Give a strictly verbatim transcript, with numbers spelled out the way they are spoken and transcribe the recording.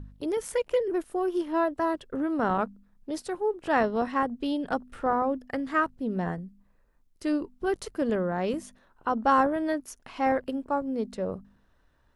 In a second before he heard that remark, Mister Hoopdriver had been a proud and happy man. To particularize, a baronet's heir incognito.